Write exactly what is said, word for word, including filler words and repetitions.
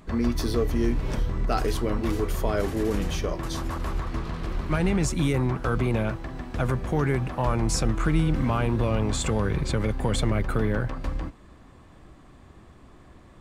meters of you, that is when we would fire warning shots. My name is Ian Urbina. I've reported on some pretty mind-blowing stories over the course of my career.